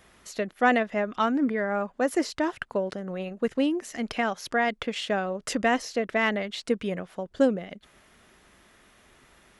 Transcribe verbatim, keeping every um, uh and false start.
In front of him on the bureau was a stuffed golden wing with wings and tail spread to show to best advantage the beautiful plumage.